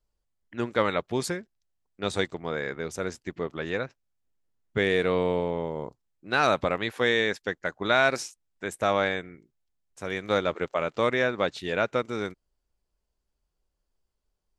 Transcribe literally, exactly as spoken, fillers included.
Nunca me la puse. No soy como de, de usar ese tipo de playeras. Pero nada, para mí fue espectacular. S- Estaba en, saliendo de la preparatoria, el bachillerato antes de